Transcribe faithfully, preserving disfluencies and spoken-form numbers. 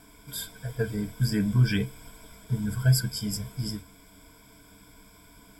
Elle avait épousé Baugé, une vraie sottise, disait-on.